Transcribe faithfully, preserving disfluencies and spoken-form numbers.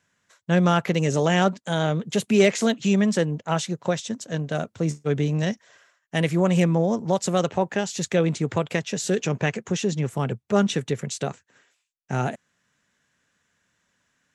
No marketing is allowed. Um, just be excellent humans and ask your questions, and uh, please enjoy being there. And if you want to hear more, lots of other podcasts, just go into your podcatcher, search on Packet Pushers, and you'll find a bunch of different stuff. Uh,